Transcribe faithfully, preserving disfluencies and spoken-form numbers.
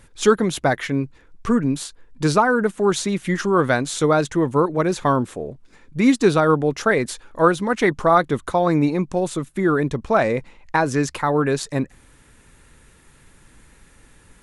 circumspection, prudence, desire to foresee future events so as to avert what is harmful. These desirable traits are as much a product of calling the impulse of fear into play as is cowardice and